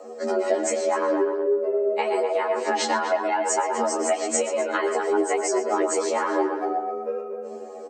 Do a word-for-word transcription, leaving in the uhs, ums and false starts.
fünfundvierzig Jahre. Ellen Young verstarb im Jahr zweitausendsechzehn im Alter von sechsundneunzig Jahren.